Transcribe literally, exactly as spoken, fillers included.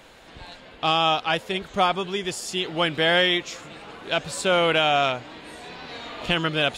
Uh, I think probably the scene when Barry tr- episode. Uh, can't remember the